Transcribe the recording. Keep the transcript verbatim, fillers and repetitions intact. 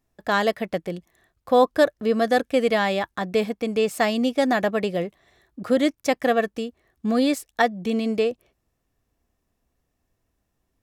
കാലഘട്ടത്തിൽ, ഖോഖർ വിമതർക്കെതിരായ അദ്ദേഹത്തിന്റെ സൈനിക നടപടികൾ ഘുരിദ് ചക്രവർത്തി മുയിസ് അദ് ദിനിന്റെ